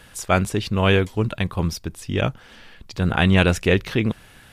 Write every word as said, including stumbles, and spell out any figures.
zwanzig neue Grundeinkommensbezieher, die dann ein Jahr das Geld kriegen.